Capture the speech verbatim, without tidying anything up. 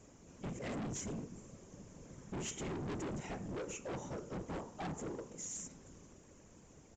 Eventually, we still wouldn't have much or heard about otherwise.